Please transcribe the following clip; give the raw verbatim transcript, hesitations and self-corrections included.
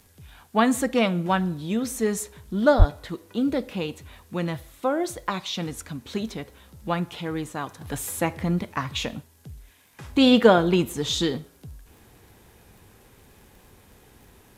Once again, one uses le to indicate when a first action is completed, one carries out the second action. 第一个例子是